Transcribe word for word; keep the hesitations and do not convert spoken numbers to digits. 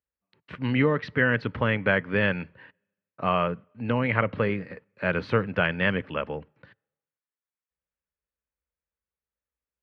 from your experience of playing back then, uh, knowing how to play at a certain dynamic level,